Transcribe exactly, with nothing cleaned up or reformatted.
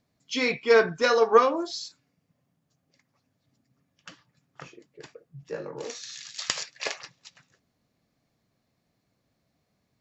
Jacob De La Rose. Jacob De La Rose.